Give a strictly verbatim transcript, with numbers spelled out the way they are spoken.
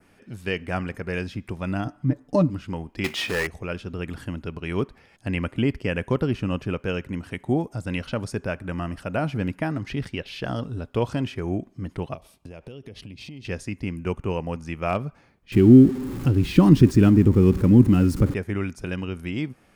וגם לקבל איזושהי תובנה מאוד משמעותית שיכולה לשדרג לכם את הבריאות. אני מקליט כי הדקות הראשונות של הפרק נמחקו, אז אני עכשיו עושה את ההקדמה מחדש, ומכאן נמשיך ישר לתוכן שהוא מטורף. זה הפרק השלישי שעשיתי עם דוקטור עמוד זיווב, שהוא הראשון שצילמתי איתו כזאת כמות, מאז הספקתי אפילו לצלם רביעי,